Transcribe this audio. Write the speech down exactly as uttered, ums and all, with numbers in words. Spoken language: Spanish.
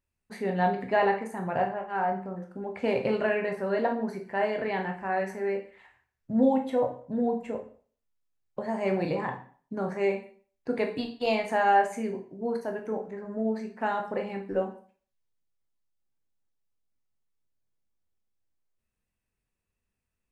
la mítica de la que está embarazada, entonces como que el regreso de la música de Rihanna cada vez se ve mucho, mucho, o sea, se ve muy lejano. No sé, ¿tú qué pi- piensas? Si gustas de, tu, de su música, por ejemplo.